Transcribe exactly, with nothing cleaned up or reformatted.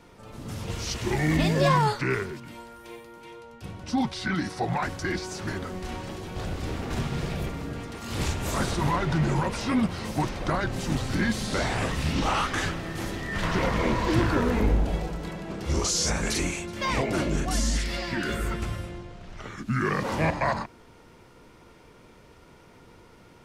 Stone India. Dead. Too chilly for my tastes, maiden. I survived an eruption, but died to this. Bad luck. Double kill. Your sanity. Holy shit. Yeah.